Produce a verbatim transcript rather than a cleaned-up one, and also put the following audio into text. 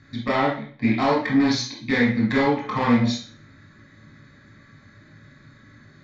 his bag, the alchemist gave the gold coins